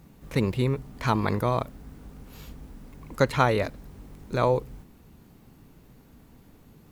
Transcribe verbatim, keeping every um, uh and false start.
สิ่งที่ทำมันก็ก็ใช่อ่ะแล้ว